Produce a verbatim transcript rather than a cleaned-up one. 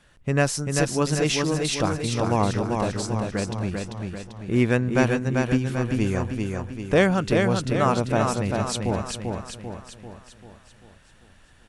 In essence, it was an issue of stocking the larder with red meat, even better than beef and veal. Their hunting was not a fascinating sport.